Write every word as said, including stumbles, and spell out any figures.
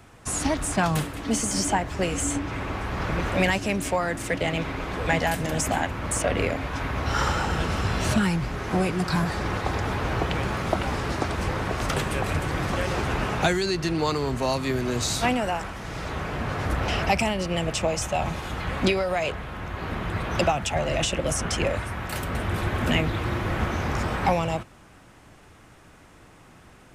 Said so. Missus Desai, please. I mean, I came forward for Danny. My dad knows that. So do you. Fine. I'll wait in the car. I really didn't want to involve you in this. I know that. I kind of didn't have a choice, though. You were right about Charlie. I should have listened to you. And I, I want to